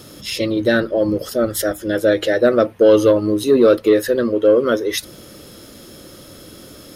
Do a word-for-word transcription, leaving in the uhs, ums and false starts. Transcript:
شنیدن، آموختن، صرف نظر کردن و بازآموزی و یاد گرفتن مداوم از اشتباه